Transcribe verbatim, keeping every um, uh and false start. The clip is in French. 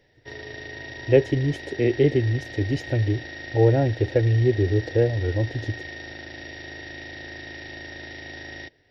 Latiniste et helléniste distingué, Rollin était familier des auteurs de l'Antiquité.